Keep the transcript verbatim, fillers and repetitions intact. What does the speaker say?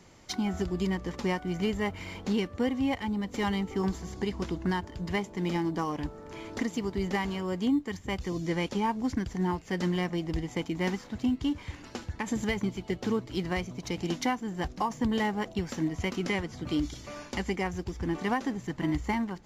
за годината, в която излиза, и е първия анимационен филм с приход от над двеста милиона долара. Красивото издание Аладин търсете от девети август на цена от седем лева и деветдесет и девет стотинки, а с вестниците Труд и двадесет и четири часа за осем лева и осемдесет и девет стотинки. А сега в закуска на тревата да се пренесем в